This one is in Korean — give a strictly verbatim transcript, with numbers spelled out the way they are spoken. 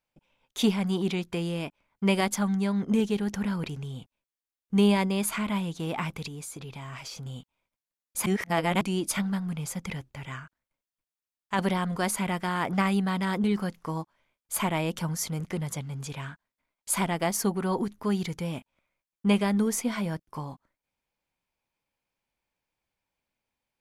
기한이 이를 때에 내가 정녕 네게로 돌아오리니 네 아내 사라에게 아들이 있으리라 하시니 사라가 뒤 장막문에서 들었더라. 아브라함과 사라가 나이 많아 늙었고 사라의 경수는 끊어졌는지라 사라가 속으로 웃고 이르되 내가 노쇠하였고